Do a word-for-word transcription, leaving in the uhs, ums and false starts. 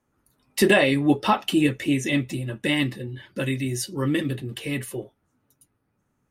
Today, Wupatki appears empty and abandoned, but it is remembered and cared for.